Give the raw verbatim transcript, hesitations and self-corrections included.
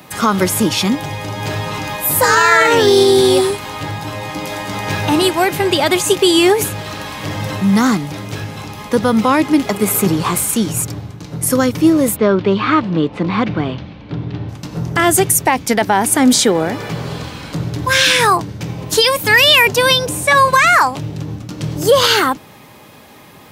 conversation. Sorry! Any word from the other C P Us? None. The bombardment of the city has ceased, so I feel as though they have made some headway. As expected of us, I'm sure. Wow! Q three are doing so well! Yeah!